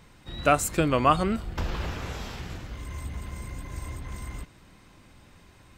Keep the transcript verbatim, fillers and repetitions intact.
Das können wir machen.